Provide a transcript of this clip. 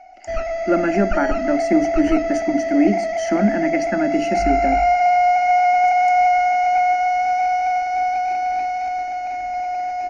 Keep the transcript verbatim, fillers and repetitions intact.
La major part dels seus projectes construïts són en aquesta mateixa ciutat.